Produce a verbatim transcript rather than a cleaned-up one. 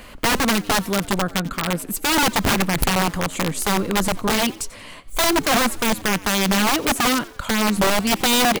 Both of my kids love to work on cars. It's very much a part of our family culture. So it was a great thing for his first birthday. Now, it was not Cars movie themed.